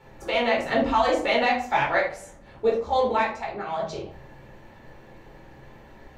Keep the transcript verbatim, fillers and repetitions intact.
spandex and polyspandex fabrics with cold black technology.